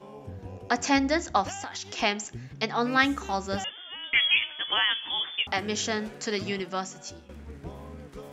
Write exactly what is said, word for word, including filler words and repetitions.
Attendance of such camps and online courses admission to the university.